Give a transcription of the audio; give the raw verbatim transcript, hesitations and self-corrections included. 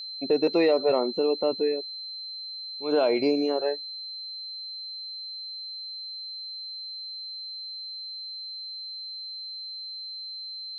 दे दे तो या फिर आंसर बता दो यार। मुझे आइडिया ही नहीं आ रहा है।